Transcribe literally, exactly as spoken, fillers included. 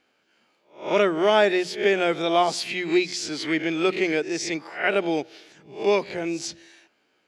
What a ride it's been over the last few weeks as we've been looking at this incredible book. And